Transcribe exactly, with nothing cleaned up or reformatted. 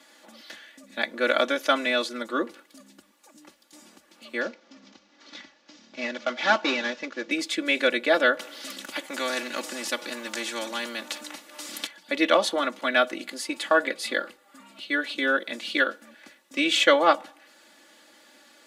And I can go to other thumbnails in the group here. And if I'm happy and I think that these two may go together, I can go ahead and open these up in the visual alignment. I did also want to point out that you can see targets here, here, here, and here. These show up